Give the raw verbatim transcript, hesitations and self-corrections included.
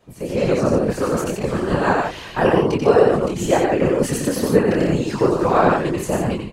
Sé que hay otras personas que te van a dar algún tipo de noticia, pero pues este es un bebé de hijo, probablemente sea